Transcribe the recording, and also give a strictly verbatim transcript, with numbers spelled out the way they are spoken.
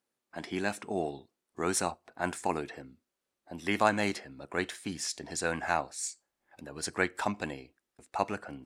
And he left all, rose up, and followed him. And Levi made him a great feast in his own house, and there was a great company of publicans